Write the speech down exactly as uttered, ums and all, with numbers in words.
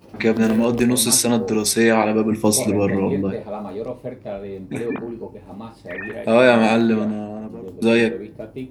يا ابني انا مقضي نص السنه الدراسيه على باب الفصل بره والله. correspondientes a la mayor oferta de empleo público que jamás se hubiera اه hecho يا معلم، انا انا بقى desde mi punto de زيك. vista